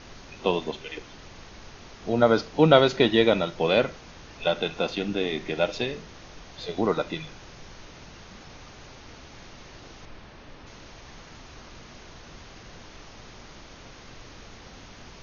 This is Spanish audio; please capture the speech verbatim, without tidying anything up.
todos los periodos. Una vez, una vez que llegan al poder, la tentación de quedarse, seguro la tienen.